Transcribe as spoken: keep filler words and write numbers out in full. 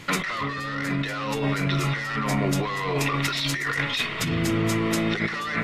Uncover and delve into the paranormal world of the spirit. The current